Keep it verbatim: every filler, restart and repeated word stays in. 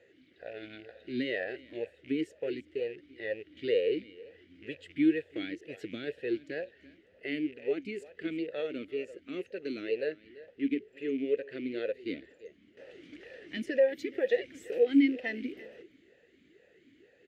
a layer of base polyethylene and clay, which purifies. It's a biofilter, and what is coming out of is, after the liner, you get pure water coming out of here. And so there are two projects, one in Kandy